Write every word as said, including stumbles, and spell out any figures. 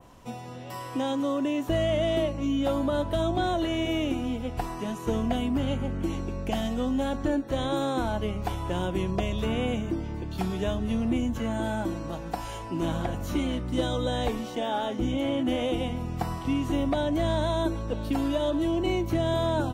Ngô đi dễ yêu mà cao mà li ya sâu này mẹ càng ngô ngát thân ta để ta bị mê lê phiêu dòng như nên cha mà ngà chip giao lại xa yên nè đi dễ mà nhá phiêu dòng như nên cha